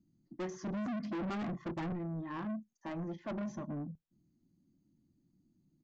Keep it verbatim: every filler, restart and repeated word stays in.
Bis zu diesem Thema im vergangenen Jahr zeigen sich Verbesserungen.